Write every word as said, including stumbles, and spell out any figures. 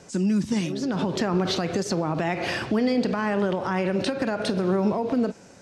some new things. I was in a hotel much like this a while back, went in to buy a little item, took it up to the room, opened the